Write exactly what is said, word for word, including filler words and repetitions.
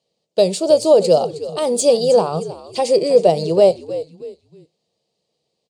本书的作者岸见一郎，他是日本一位